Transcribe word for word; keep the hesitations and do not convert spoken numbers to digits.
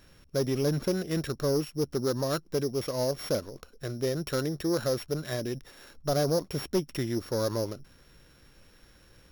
Lady Linton interposed with the remark that it was all settled, and then, turning to her husband, added, "But I want to speak to you for a moment."